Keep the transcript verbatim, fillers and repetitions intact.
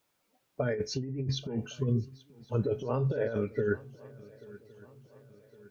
By its leading spokesman and Atlanta editor.